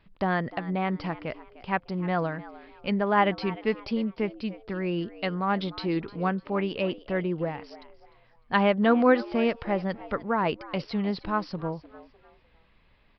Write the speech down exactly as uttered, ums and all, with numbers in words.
son of Nantucket, Captain Miller, in the latitude fifteen fifty-three and longitude one forty-eight thirty west. I have no more to say at present, but write as soon as possible.